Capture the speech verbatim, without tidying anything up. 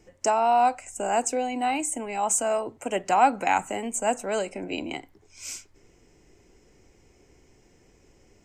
dog, so that's really nice. And we also put a dog bath in, so that's really convenient.